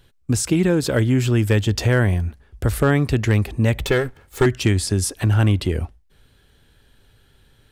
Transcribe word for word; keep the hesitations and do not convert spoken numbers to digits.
Mosquitoes are usually vegetarian, preferring to drink nectar, fruit juices, and honeydew.